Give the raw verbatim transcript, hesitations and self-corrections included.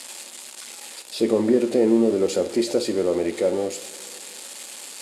Se convierte en uno de los artistas iberoamericanos